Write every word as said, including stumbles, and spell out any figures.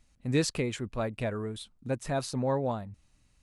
"In this case," replied Caderousse, "let's have some more wine."